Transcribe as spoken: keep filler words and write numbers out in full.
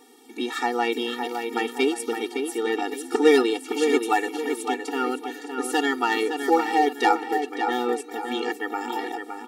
be highlighting, highlighting my face with a concealer that is clearly a few shades lighter than my skin tone, the center of my forehead, down the bridge of my nose, the V under my eye.